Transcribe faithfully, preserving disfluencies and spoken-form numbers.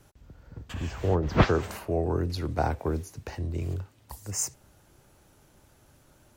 These horns curve forwards or backwards depending on the speed.